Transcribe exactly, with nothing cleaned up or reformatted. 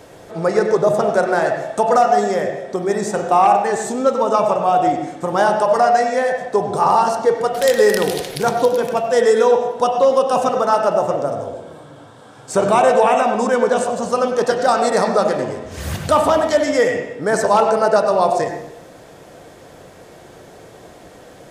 मैयत को दफन करना है, कपड़ा नहीं है, तो मेरी सरकार ने सुन्नत वज़ा फरमा दी। फरमाया कपड़ा नहीं है तो घास के पत्ते ले लो, दरख्तों के पत्ते ले लो, पत्तों को कफन बनाकर दफन कर दो। सरकार दो आलम नूर मुजस्सम सल्लल्लाहु अलैहि वसल्लम के चचा अमीर हमजा के लिए कफन के लिए मैं सवाल करना चाहता हूँ आपसे,